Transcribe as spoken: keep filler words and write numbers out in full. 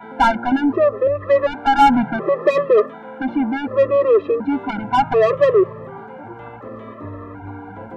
कारखान्यांच्या वेगवेगळ्या तरा विकसित झाले तशी वेगवेगळी रेशींची स्वरूपा तयार झाली.